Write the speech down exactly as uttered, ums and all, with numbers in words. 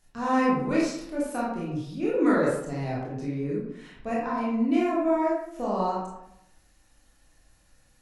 I wished for something humorous to happen to you, but I never thought